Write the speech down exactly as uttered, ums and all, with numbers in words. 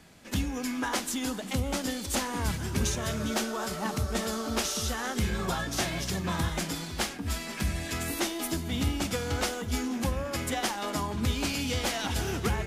You were mine till the end of time. Wish I knew what happened. Wish I knew I changed your mind. Since the figure you worked out on me, yeah. Right